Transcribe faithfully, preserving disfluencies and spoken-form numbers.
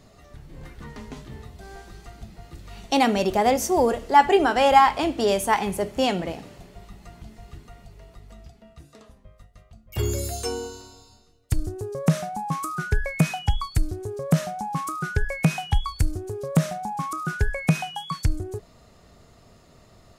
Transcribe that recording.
En América del Sur, la primavera empieza en septiembre.